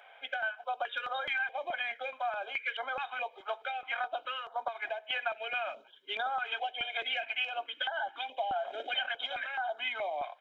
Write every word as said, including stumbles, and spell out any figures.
Compa, yo no lo digo, compa, compa, dije que yo me bajo y los lo cago tierras a todos, compa, porque te atiendan, boludo. Y no, y el guacho le quería, quería ir al hospital, compa, no podía respirar nada, amigo.